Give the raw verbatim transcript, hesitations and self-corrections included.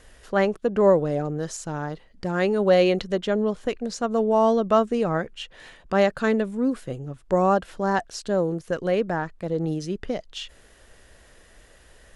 flanked the doorway on this side, dying away into the general thickness of the wall above the arch by a kind of roofing of broad, flat stones that lay back at an easy pitch.